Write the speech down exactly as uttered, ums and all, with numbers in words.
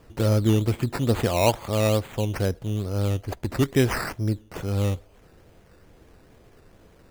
Äh, wir unterstützen das ja auch äh, von Seiten äh, des Bezirkes mit äh,